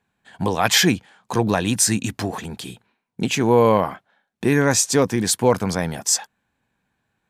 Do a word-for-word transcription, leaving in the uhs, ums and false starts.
Младший — круглолицый и пухленький. Ничего, перерастет или спортом займется.